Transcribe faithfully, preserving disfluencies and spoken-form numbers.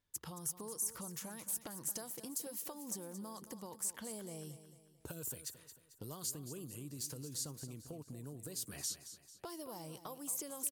Passports, contracts, bank stuff into a folder and mark the box clearly. Perfect. The last thing we need is to lose something important in all this mess. By the way, are we still asking